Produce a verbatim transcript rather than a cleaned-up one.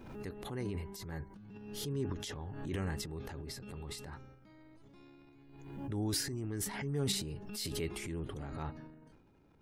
뜩 퍼내긴 했지만 힘이 붙여 일어나지 못하고 있었던 것이다. 노 스님은 살며시 지게 뒤로 돌아가